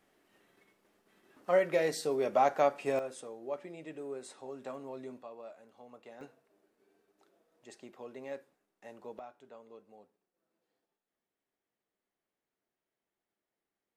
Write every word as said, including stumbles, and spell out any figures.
Alright guys, so we are back up here. So what we need to do is hold down volume power and home again. Just keep holding it and go back to download mode.